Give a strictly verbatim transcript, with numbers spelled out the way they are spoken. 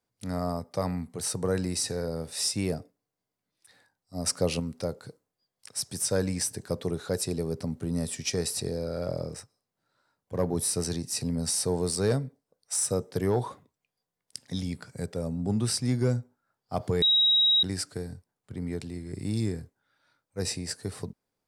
А, Там собрались э, все, а, скажем так, специалисты, которые хотели в этом принять участие э, по работе со зрителями с ОВЗ, с трех лиг. Это Бундеслига, АПЛ, английская премьер-лига и российская футбол.